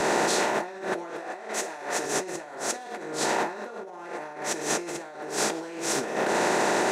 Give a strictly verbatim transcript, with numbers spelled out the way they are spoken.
and or the x-axis is our seconds, and the y-axis is our displacement.